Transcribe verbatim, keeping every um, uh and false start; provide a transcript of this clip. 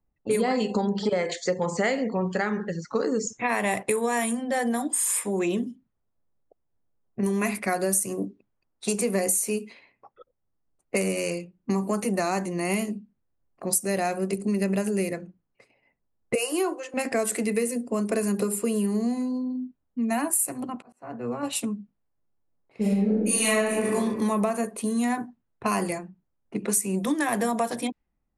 E Eu, aí, como que é? Tipo, você consegue encontrar essas coisas? cara, eu ainda não fui num mercado assim que tivesse é, uma quantidade, né, considerável de comida brasileira. Tem alguns mercados que de vez em quando, por exemplo, eu fui em um na semana passada, eu acho, Uhum. tinha tipo, um- uma batatinha palha. Tipo assim, do nada, uma batatinha.